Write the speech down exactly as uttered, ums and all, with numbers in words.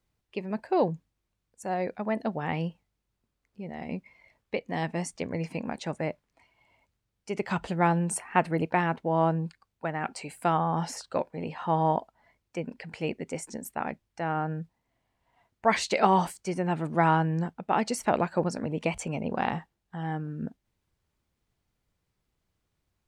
give them a call. So I went away, you know, a bit nervous, didn't really think much of it. Did a couple of runs, had a really bad one, went out too fast, got really hot, didn't complete the distance that I'd done, brushed it off, did another run, but I just felt like I wasn't really getting anywhere. Um,